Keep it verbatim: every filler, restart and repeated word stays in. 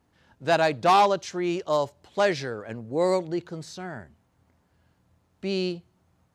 that idolatry of pleasure and worldly concern be